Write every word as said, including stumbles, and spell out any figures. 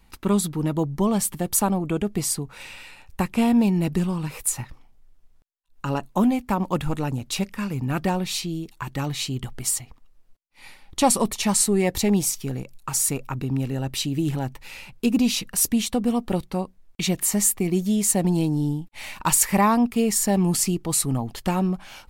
prosbu nebo bolest vepsanou do dopisu, také mi nebylo lehce. Ale oni tam odhodlaně čekali na další a další dopisy. Čas od času je přemístili, asi aby měli lepší výhled, i když spíš to bylo proto, že cesty lidí se mění a schránky se musí posunout tam,